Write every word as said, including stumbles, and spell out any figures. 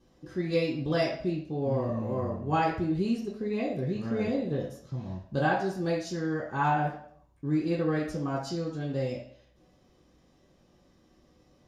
create black people or, mm. or white people. He's the creator. He right. created us. Come on. But I just make sure I reiterate to my children that